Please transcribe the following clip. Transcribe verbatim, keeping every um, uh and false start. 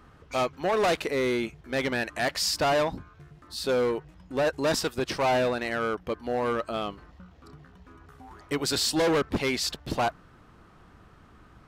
Uh, more like a Mega Man X style, so le less of the trial and error, but more. Um, it was a slower paced plat.